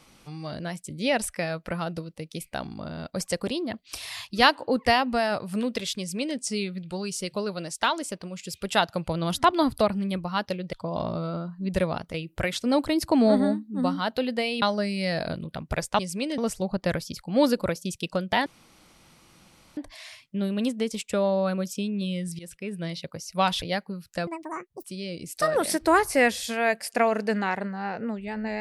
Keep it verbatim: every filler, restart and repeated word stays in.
Настя Діярська, пригадувати якісь там ось це коріння. Як у тебе внутрішні зміни ці відбулися і коли вони сталися? Тому що з початком повномасштабного вторгнення багато людей відривати і перейшли на українську мову. Uh-huh, uh-huh. Багато людей, але ну там перестали зміни, слухати російську музику, російський контент. Ну і мені здається, що емоційні зв'язки, знаєш, якось важче. Як в тебе цієї історії? Та, ну, ситуація ж екстраординарна. Ну, я не